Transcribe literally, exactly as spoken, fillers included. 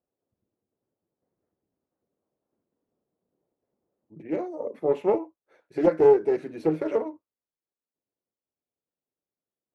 Bien, franchement. C'est-à-dire que tu avais fait du solfège avant?